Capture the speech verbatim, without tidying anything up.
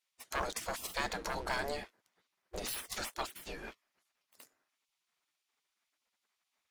pour le trophée de Bourgogne des cyclosportives.